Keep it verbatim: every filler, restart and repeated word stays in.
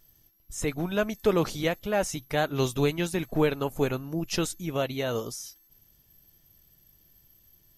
Según la mitología clásica, los dueños del cuerno fueron muchos y variados.